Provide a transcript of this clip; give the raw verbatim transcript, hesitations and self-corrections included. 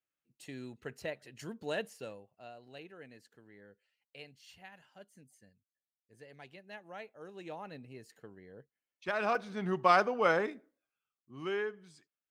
to protect Drew Bledsoe uh, later in his career, and Chad Hutchinson. Is it, am I getting that right? Early on in his career. Chad Hutchinson, who, by the way, lives